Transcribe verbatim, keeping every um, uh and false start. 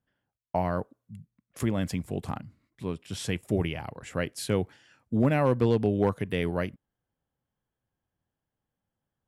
are freelancing full-time. Let's just say forty hours, right? So one hour billable work a day right